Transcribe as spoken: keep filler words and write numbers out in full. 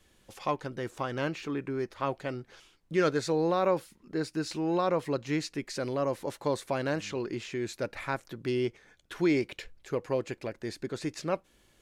How can they financially do it? How can, you know, there's a lot of, there's this lot of logistics and a lot of, of course, financial issues that have to be tweaked to a project like this, because it's not